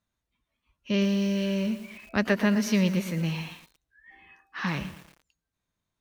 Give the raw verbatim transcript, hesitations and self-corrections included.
へえ、また楽しみですね。はい。